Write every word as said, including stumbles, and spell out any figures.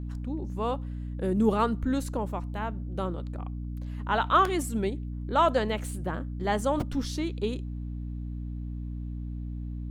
partout va euh, nous rendre plus confortables dans notre corps. Alors, en résumé, lors d'un accident, la zone touchée est